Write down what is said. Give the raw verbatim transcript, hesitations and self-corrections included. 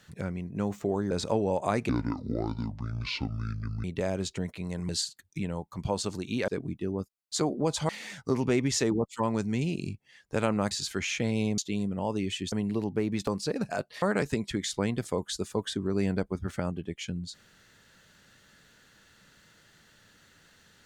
I mean, no four-year-old says, oh, well, I get it, why they're being so mean to me. Dad is drinking and is, you know, compulsively eat that we deal with. So what's hard? Little babies say, what's wrong with me? That I'm not, this is for shame, esteem, and all the issues. I mean, little babies don't say that. It's hard, I think, to explain to folks, the folks who really end up with profound addictions.